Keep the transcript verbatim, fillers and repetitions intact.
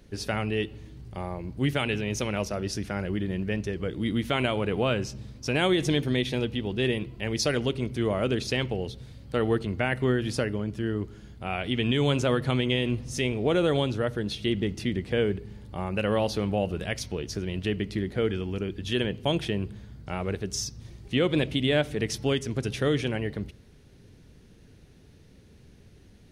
Just found it. Um, we found it. I mean, someone else obviously found it. We didn't invent it, but we, we found out what it was. So now we had some information other people didn't, and we started looking through our other samples, started working backwards. We started going through uh, even new ones that were coming in, seeing what other ones reference J B I G two to code um, that are also involved with exploits. Because, I mean, J B I G two to code is a legitimate function, uh, but if it's if you open the P D F, it exploits and puts a Trojan on your computer.